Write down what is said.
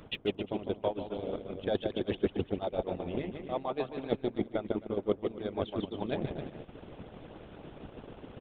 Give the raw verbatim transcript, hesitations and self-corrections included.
și pe diplomă de pauză în ceea ce privește funcționarea României. Am ales bine public pentru că vorbim de măsuri bune.